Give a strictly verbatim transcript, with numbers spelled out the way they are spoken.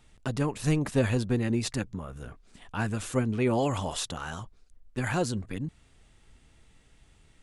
I don't think there has been any stepmother, either friendly or hostile. There hasn't been.